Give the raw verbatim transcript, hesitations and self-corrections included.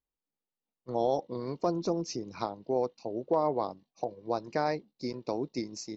我五分鐘前行過土瓜灣鴻運街，見到電視